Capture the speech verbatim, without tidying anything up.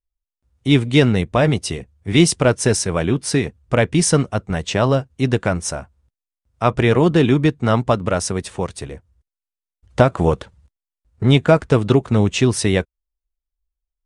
И в генной памяти весь процесс эволюции прописан от начала и до конца. А природа любит нам подбрасывать фортели. Так вот, не как-то вдруг научился я